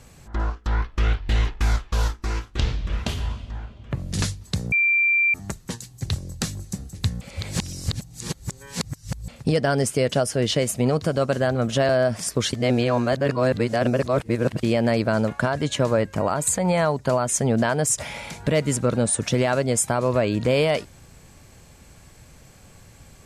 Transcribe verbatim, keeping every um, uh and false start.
jedanaest je časova i šest minuta. Dobar dan vam žele slušati mi je Omedar Gojbe i Darmer Gojbe i Jana Ivanov Kadić. Ovo je Talasanje, a u Talasanju danas predizborno sučeljavanje stavova i ideja